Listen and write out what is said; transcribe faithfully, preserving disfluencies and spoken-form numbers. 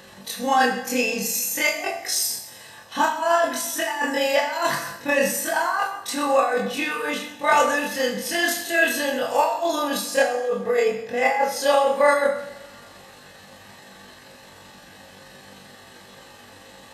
twenty-six, Hag Sameach Pesach to our Jewish brothers and sisters and all who celebrate Passover.